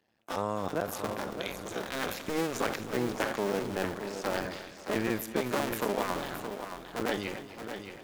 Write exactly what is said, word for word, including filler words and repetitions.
Oh, that's what that means. It feels like it brings back all those memories. So it, it's been gone for a while now. What about you?